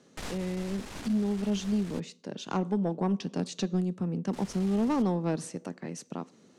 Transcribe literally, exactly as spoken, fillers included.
inną wrażliwość też. Albo mogłam czytać, czego nie pamiętam, ocenzurowaną wersję, taka jest prawda.